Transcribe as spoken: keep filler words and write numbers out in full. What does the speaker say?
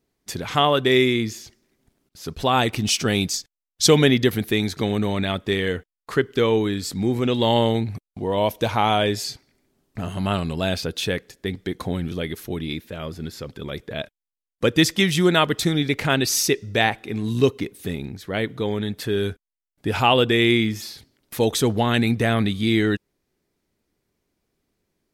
to the holidays, supply constraints, so many different things going on out there. Crypto is moving along. We're off the highs. Um, I don't know. Last I checked, I think Bitcoin was like at forty-eight thousand or something like that. But this gives you an opportunity to kind of sit back and look at things, right? Going into the holidays, folks are winding down the year.